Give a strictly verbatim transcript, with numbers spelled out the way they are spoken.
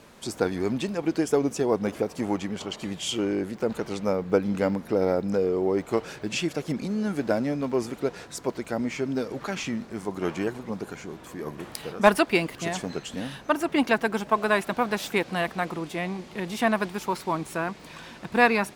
Przedstawiłem. Dzień dobry, to jest audycja Ładne Kwiatki, Włodzimierz Raszkiewicz. Witam, Katarzyna Bellingham, Klara Łojko. Dzisiaj w takim innym wydaniu, no bo zwykle spotykamy się u Kasi w ogrodzie. Jak wygląda, Kasiu, twój ogród teraz? Bardzo pięknie. Przedświątecznie? Bardzo pięknie, dlatego że pogoda jest naprawdę świetna jak na grudzień. Dzisiaj nawet wyszło słońce. Preria